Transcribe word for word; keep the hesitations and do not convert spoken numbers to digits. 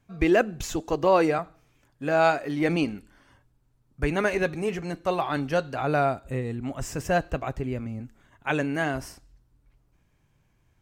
بلبسوا قضايا لليمين. بينما إذا بنيجي بنطلع عن جد على المؤسسات تبعت اليمين، على الناس،